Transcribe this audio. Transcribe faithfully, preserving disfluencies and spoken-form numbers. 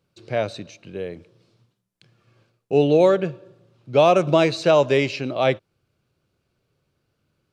passage today. O Lord, God of my salvation, I